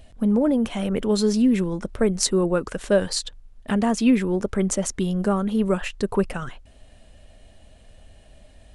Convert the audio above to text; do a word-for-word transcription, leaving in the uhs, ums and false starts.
When morning came, it was as usual the prince who awoke the first, and as usual the princess being gone, he rushed to Quickeye.